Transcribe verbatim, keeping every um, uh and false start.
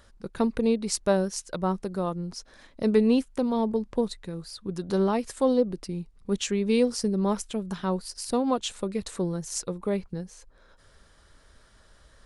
The company dispersed about the gardens, and beneath the marble porticos, with the delightful liberty which reveals in the master of the house so much forgetfulness of greatness.